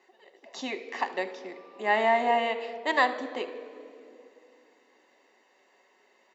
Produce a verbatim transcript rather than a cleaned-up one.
Cute, cut the cute. Yeah, yeah, yeah, yeah. Then auntie take.